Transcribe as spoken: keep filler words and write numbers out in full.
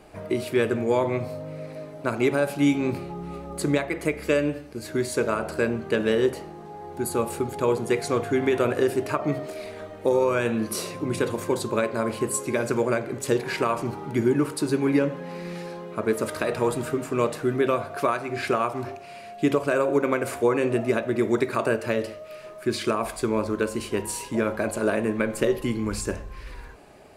Ich werde morgen nach Nepal fliegen, zum Yakutsk-Rennen, das höchste Radrennen der Welt, bis auf fünftausendsechshundert Höhenmeter und elf Etappen. Und um mich darauf vorzubereiten, habe ich jetzt die ganze Woche lang im Zelt geschlafen, um die Höhenluft zu simulieren. Habe jetzt auf dreitausendfünfhundert Höhenmeter quasi geschlafen. Jedoch leider ohne meine Freundin, denn die hat mir die rote Karte erteilt fürs Schlafzimmer, sodass ich jetzt hier ganz alleine in meinem Zelt liegen musste.